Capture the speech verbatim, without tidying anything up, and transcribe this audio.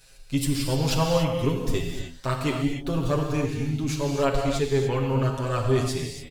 কিছু সমসাময়িক গ্রন্থে তাকে উত্তর ভারতের হিন্দু সম্রাট হিসেবে বর্ণনা করা হয়েছে।